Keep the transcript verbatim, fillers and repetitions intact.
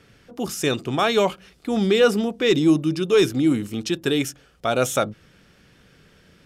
por cento maior que o mesmo período de dois mil e vinte e três. Para saber